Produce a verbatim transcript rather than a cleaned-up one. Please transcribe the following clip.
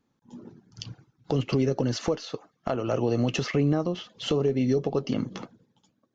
Construida con esfuerzo a lo largo de muchos reinados, sobrevivió poco tiempo.